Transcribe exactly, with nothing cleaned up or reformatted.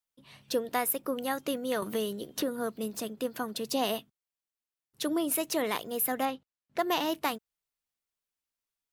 chúng ta sẽ cùng nhau tìm hiểu về những trường hợp nên tránh tiêm phòng cho trẻ. Chúng mình sẽ trở lại ngay sau đây. Các mẹ hãy tải